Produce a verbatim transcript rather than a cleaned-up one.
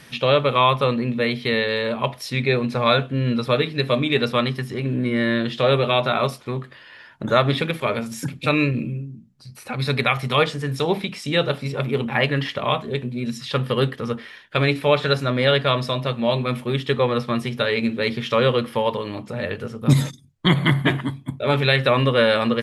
Steuerberater und irgendwelche Abzüge unterhalten. Das war wirklich eine Familie, das war nicht jetzt irgendein Steuerberater-Ausflug. Und da habe ich mich schon gefragt, also es gibt schon, da habe ich so gedacht, die Deutschen sind so fixiert auf, die, auf ihren eigenen Staat irgendwie, das ist schon verrückt. Also kann mir nicht vorstellen, dass in Amerika am Sonntagmorgen beim Frühstück, aber dass man sich da irgendwelche Steuerrückforderungen unterhält. Also da, da haben wir vielleicht andere, andere